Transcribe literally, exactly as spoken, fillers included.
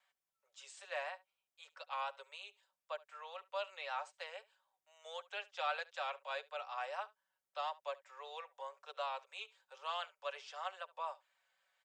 जिसलै इक आदमी पेट्रोल भरने आस्तै मोटर चालत चारपाई पर आया तां पेट्रोल बंक दा आदमी र्हान-परेशान लब्भा।